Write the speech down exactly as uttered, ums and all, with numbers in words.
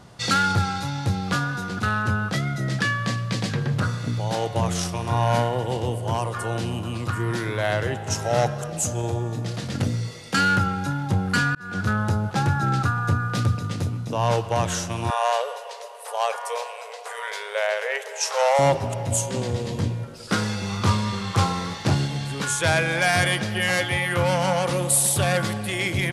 Bağ başına vardım, gülleri çoktu. Dağ başına vardım, gülleri çoktu. Güzeller geliyor sevdiğim